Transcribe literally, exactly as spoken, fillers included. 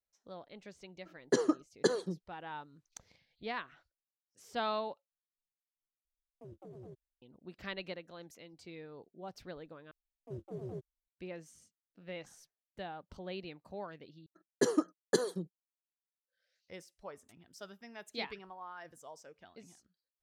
a little interesting difference in these two things. But um, yeah. So we kind of get a glimpse into what's really going on, because this the palladium core that he is poisoning him. So the thing that's keeping yeah. him alive is also killing it's, him.